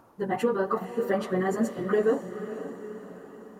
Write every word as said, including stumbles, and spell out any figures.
The mature work of the French Renaissance engraver